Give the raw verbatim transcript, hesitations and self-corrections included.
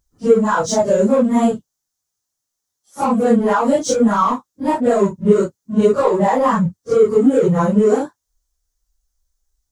kiêu ngạo cho tới hôm nay. Phong Vân lão hết chỗ nó, lắc đầu, được, nếu cậu đã làm, tôi cũng lười nói nữa.